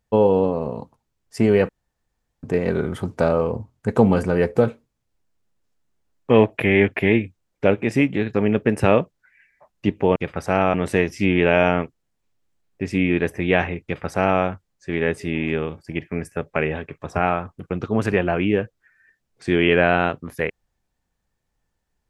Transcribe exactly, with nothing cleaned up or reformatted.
o sí voy a poner el resultado de cómo es la vida actual. Ok, ok. Claro que sí, yo también lo he pensado. Tipo, ¿qué pasaba? No sé, si hubiera decidido ir a este viaje, ¿qué pasaba? Si hubiera decidido seguir con esta pareja, ¿qué pasaba? De pronto, ¿cómo sería la vida? Si hubiera, no sé.